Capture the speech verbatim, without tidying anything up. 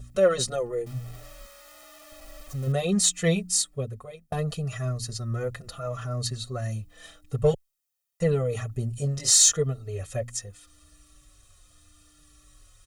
there is no room. On the main streets, where the great banking houses and mercantile houses lay, the Bolshevik artillery had been indiscriminately effective.